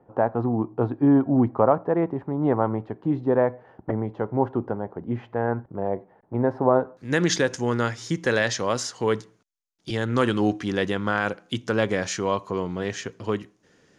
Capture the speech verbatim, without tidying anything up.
az, új, az ő új karakterét, és még nyilván még csak kisgyerek, meg még csak most tudta meg, hogy Isten, meg minden, szóval... Nem is lett volna hiteles az, hogy ilyen nagyon ó pé legyen már itt a legelső alkalommal, és hogy